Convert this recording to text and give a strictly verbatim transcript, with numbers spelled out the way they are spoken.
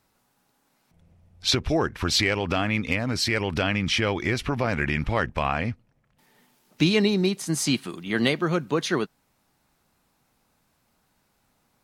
Support for Seattle Dining and the Seattle Dining Show is provided in part by B and E Meats and Seafood, your neighborhood butcher with